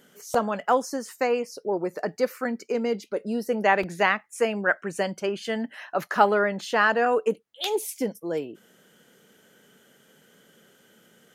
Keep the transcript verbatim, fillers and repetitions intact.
someone else's face or with a different image, but using that exact same representation of color and shadow, it instantly